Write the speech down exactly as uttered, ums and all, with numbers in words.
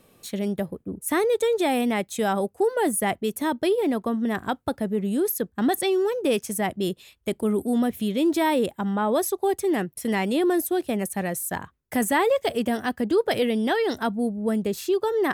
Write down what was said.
ashirin da hudu. Sani Danja yana cewa hukumar zaɓe ta bayyana gwamna Abba Kabir Yusuf a matsayin wanda ya ci zaɓe da ƙuri'u mafi rinjaye, amma wasu kotunan suna neman soke nasararsa. Kazalika idan aka duba irin nauyin abubuwan da shi gwamna